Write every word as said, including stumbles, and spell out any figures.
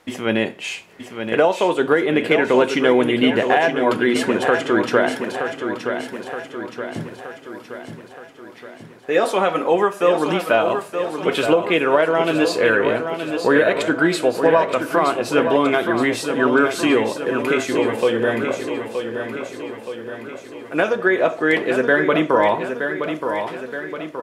of an inch. It also is a great indicator to let you know when you need to add more grease when it starts to retract. They also have an overfill relief valve, which is located right around in this area, where your extra grease will flow out the front instead of blowing out your rear, your rear seal in case you overfill your bearing buddy. Another great upgrade is a Bearing Buddy bra.